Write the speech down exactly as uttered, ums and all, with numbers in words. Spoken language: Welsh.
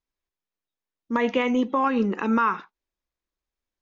Mae gen i boen yma.